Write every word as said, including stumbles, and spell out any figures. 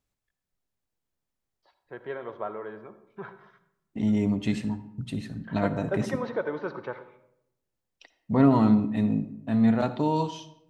Se pierden los valores, ¿no? Y muchísimo, muchísimo, la verdad ¿A que ti qué sí. música te gusta escuchar? Bueno, en, en, en mis ratos.